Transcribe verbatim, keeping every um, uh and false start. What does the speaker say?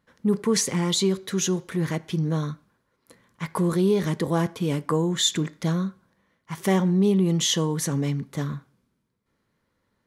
nous pousse à agir toujours plus rapidement, à courir à droite et à gauche tout le temps, à faire mille et une choses en même temps.